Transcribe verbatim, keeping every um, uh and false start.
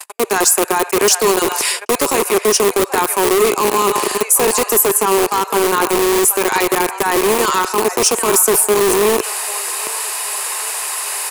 Товарищеская Штона. Мутухай фекушен кота фолой, ама сарджите социальный коммунальный министр Айдар Талин, ахам хуши фарсы фунзин.